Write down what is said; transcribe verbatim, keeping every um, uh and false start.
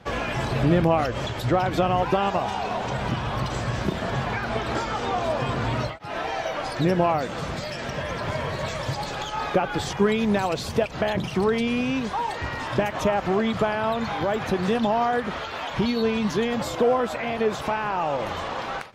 Nembhard drives on Aldama. Nembhard got the screen, now a step back three. Back tap rebound, right to Nembhard. He leans in, scores, and is fouled.